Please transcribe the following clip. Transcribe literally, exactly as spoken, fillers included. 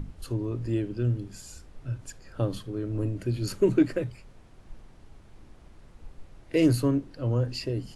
Solo diyebilir miyiz? Artık Han Solo'ya manitacı Solo kanka. En son ama şey